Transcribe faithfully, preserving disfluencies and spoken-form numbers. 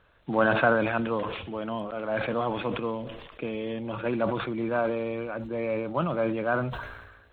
Buenas tardes, Alejandro. Bueno, agradeceros a vosotros que nos deis la posibilidad de, de bueno, de llegar